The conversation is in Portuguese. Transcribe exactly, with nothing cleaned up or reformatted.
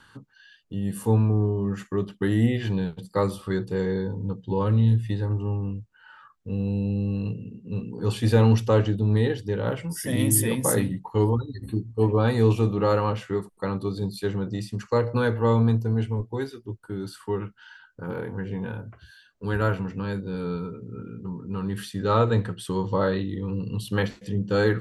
e fomos para outro país, neste caso foi até na Polónia, fizemos um, um- um- eles fizeram um estágio de um mês de Erasmus Sim, e, sim, opa, sim. e correu bem, aquilo correu bem, eles adoraram, acho eu, ficaram todos entusiasmadíssimos. Claro que não é provavelmente a mesma coisa do que se for, ah, imagina, um Erasmus, não é? De, de- na universidade, em que a pessoa vai um, um semestre inteiro